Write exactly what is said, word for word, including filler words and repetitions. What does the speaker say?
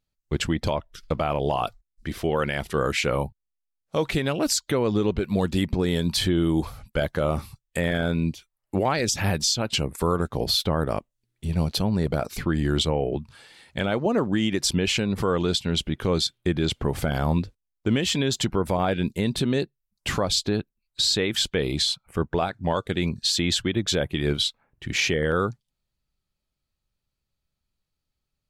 which we talked about a lot before and after our show. Okay, now let's go a little bit more deeply into Becca and why it's had such a vertical startup. You know, it's only about three years old. And I want to read its mission for our listeners because it is profound. The mission is to provide an intimate, trusted, safe space for Black marketing C-suite executives to share,